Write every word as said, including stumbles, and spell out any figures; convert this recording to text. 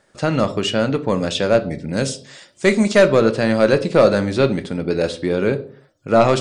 تا ناخوشایند و پرمشقت میدونست، فکر میکرد بالاترین حالتی که آدمیزاد میتونه به دست بیاره رهاش